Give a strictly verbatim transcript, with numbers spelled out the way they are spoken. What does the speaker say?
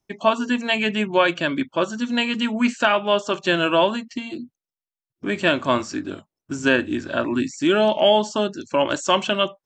positive, negative, y can be positive, negative. Without loss of generality, we can consider z is at least zero. Also, from assumption of